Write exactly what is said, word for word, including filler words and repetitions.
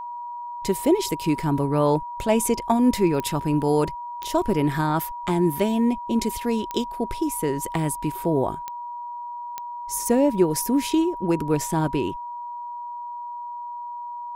To finish the cucumber roll, place it onto your chopping board, chop it in half, and then into three equal pieces as before. Serve your sushi with wasabi.